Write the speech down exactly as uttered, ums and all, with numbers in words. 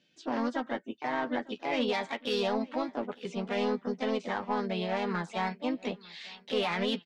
Nos ponemos a platicar, a platicar y ya hasta que llega un punto, porque siempre hay un punto en mi trabajo donde llega demasiada gente, que ya ni